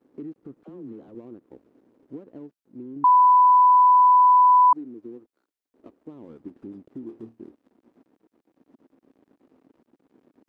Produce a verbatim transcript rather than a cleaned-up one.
It is profoundly ironical. What else means a flower between two roses?